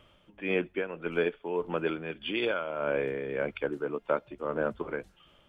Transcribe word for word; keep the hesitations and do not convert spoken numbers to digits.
nel piano delle forme dell'energia e anche a livello tattico l'allenatore